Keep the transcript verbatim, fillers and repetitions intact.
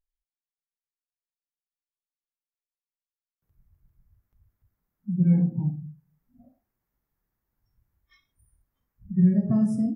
दृढ़ता, दृढ़ता से